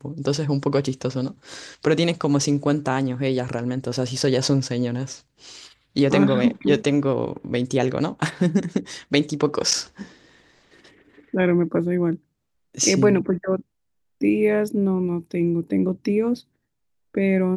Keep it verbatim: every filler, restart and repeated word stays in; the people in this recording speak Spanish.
po. Entonces es un poco chistoso, ¿no? Pero tienen como cincuenta años ellas realmente, o sea, sí, so- ya son señoras. Y yo tengo, ve- yo tengo veinte y algo, ¿no? veinte y pocos. Claro, me pasa igual. Eh, bueno, Sí. pues yo tías no, no tengo. Tengo tíos, pero